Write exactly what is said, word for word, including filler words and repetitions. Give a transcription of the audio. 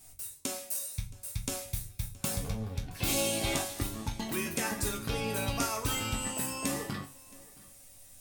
Clean it. We've got to clean up our room.